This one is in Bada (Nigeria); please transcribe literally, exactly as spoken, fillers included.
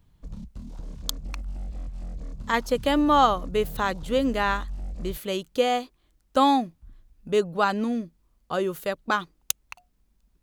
Achekemmo befa-juenga, befle-ike, tɔn, beguanu, ɔyɔfɛkpa.